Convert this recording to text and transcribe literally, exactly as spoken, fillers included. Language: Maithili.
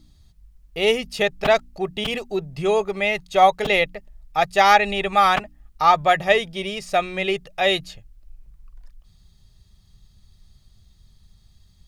एहि क्षेत्रक कुटीर उद्योगमे चॉकलेट, अचार निर्माण आ बढ़इगिरी सम्मिलित अछि।